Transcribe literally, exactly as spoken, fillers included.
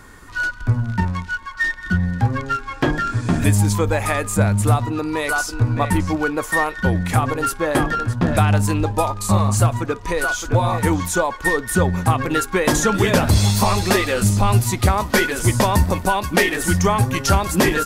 This is for the headsets, loving the mix. Loving the mix. My people in the front, oh, covered in spit. Batters in the box, uh, suffer the pitch. What? Hilltop hoods, oh, up in this bitch. And we yeah. the punk leaders, punks you can't beat us. We bump and pump meters, we drunk, you chumps need us.